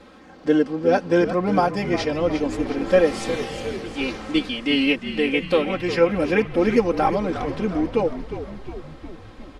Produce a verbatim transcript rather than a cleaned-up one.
delle, delle problematiche che c'erano di conflitto di interesse. Di chi? Di chi? Dei, dei, dei lettori? Come dicevo prima, dei lettori che votavano il contributo